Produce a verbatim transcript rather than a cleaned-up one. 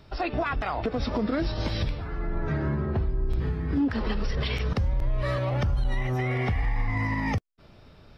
Soy cuatro. ¿Qué pasó con tres? Nunca hablamos de tres.